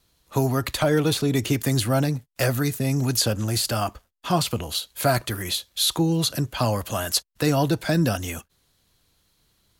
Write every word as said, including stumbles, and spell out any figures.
who work tirelessly to keep things running, everything would suddenly stop. Hospitals, factories, schools, and power plants, they all depend on you.